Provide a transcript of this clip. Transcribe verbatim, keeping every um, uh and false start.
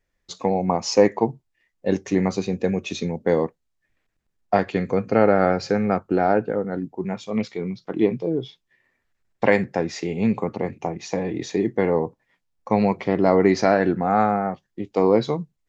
es como más seco, el clima se siente muchísimo peor. Aquí encontrarás en la playa o en algunas zonas que es más caliente, pues, treinta y cinco, treinta y seis, sí, pero como que la brisa del mar y todo eso